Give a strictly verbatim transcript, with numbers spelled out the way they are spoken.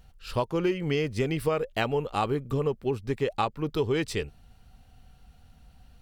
সকলেই মেয়ে জেনিফার এমন আবেগঘন পোস্ট দেখে আপ্লুত হয়েছেন